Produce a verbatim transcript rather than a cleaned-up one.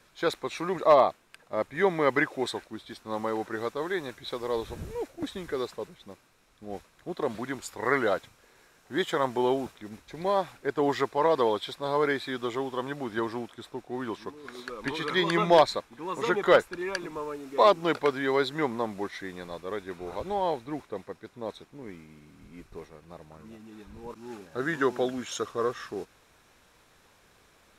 Сейчас подшулюм. А, пьем мы абрикосовку, естественно, моего приготовления, пятьдесят градусов. Ну, вкусненько достаточно. Вот. Утром будем стрелять. Вечером была утки тьма. Это уже порадовало. Честно говоря, если ее даже утром не будет, я уже утки столько увидел, что ну, да. впечатлений глазами, масса. Уже кайф. По одной, по две возьмем, нам больше и не надо, ради бога. Ну а вдруг там по пятнадцать, ну и, и тоже нормально. Не, не, не, ну, не. А видео получится хорошо.